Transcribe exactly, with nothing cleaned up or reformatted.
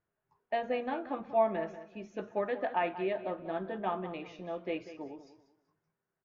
As a nonconformist, he supported the idea of non-denominational day schools.